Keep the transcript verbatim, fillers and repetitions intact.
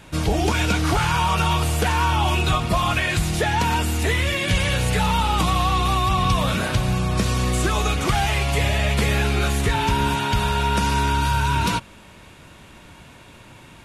With a crown of sound upon his chest, he's gone to the great gig in the sky.